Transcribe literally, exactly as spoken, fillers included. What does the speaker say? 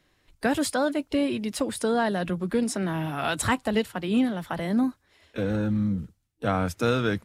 Gør du stadigvæk det i de to steder, eller er du begyndt sådan at, at trække dig lidt fra det ene eller fra det andet? Øhm, jeg er stadigvæk